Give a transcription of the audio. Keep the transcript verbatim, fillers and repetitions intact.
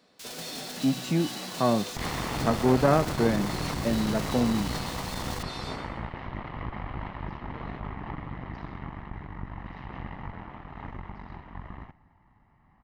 Etude House, Pagoda Brand, and Lancome.